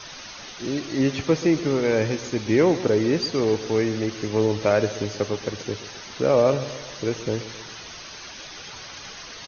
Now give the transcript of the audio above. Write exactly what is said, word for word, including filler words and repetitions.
E, e tipo assim, tu é, recebeu pra isso ou foi meio que voluntário, assim, só pra aparecer? Da hora, interessante.